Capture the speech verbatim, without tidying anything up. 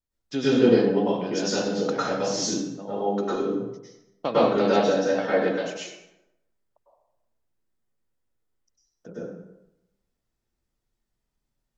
就是有点模仿原山那种开放式，然后歌放歌大家在嗨的感觉。对的。